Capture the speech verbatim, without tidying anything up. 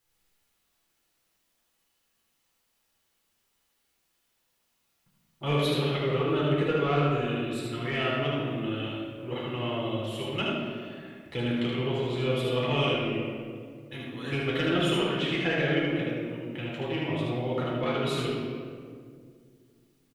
اه بصراحة جربنا قبل كده بعد الثانوية عامة، كنا رحنا السخنة. كانت تجربة فظيعة بصراحة. ال- المكان نفسه ما كانش فيه حاجة قوي، كانت كان فاضي معظمه، هو كان البحر بس اللي